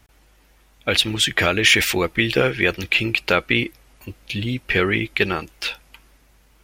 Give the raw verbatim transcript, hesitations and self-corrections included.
Als musikalische Vorbilder werden King Tubby und Lee Perry genannt.